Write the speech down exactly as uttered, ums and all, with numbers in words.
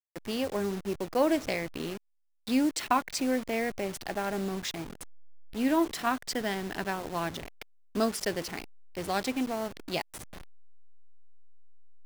therapy or when people go to therapy, you talk to your therapist about emotions. You don't talk to them about logic most of the time. Is logic involved? Yes.